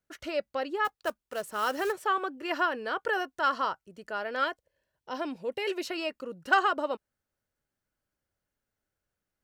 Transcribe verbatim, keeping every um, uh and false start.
प्रकोष्ठे पर्याप्तप्रसाधनसामग्र्यः न प्रदत्ताः इति कारणात् अहं होटेल्विषये क्रुद्धः अभवम्।